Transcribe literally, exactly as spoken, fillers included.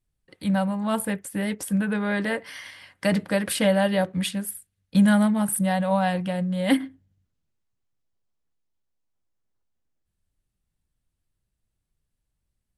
İnanılmaz hepsi. Hepsinde de böyle garip garip şeyler yapmışız. İnanamazsın yani o ergenliğe.